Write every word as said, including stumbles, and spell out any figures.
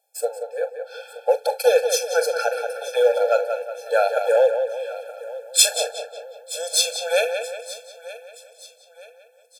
있었는데요. 어떻게 지구에서 다른 미래가 나가느냐 하면 지구, 이 지구에